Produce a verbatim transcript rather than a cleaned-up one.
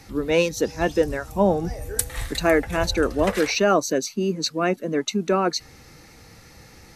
The remains that had been their home. Retired pastor Walter Schell says he, his wife, and their two dogs